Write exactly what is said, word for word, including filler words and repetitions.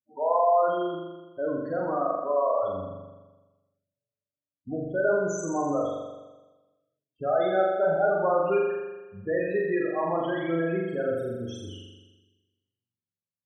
قال ev kema قال. Muhterem Müslümanlar, kainatta her varlık belli bir amaca yönelik yaratılmıştır.